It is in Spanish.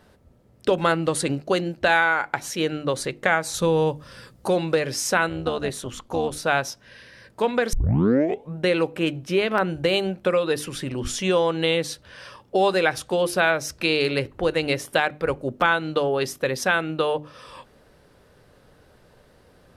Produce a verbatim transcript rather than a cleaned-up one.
tomándose en cuenta, haciéndose caso, conversando de sus cosas, conversando de lo que llevan dentro de sus ilusiones o de las cosas que les pueden estar preocupando o estresando.